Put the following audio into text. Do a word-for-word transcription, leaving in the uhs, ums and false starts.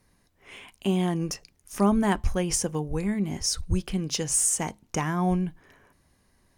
And from that place of awareness, we can just set down